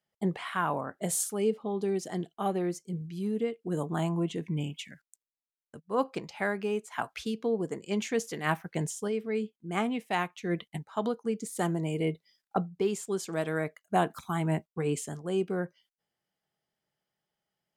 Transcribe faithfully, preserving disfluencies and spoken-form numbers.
and power as slaveholders and others imbued it with a language of nature. The book interrogates how people with an interest in African slavery manufactured and publicly disseminated a baseless rhetoric about climate, race, and labor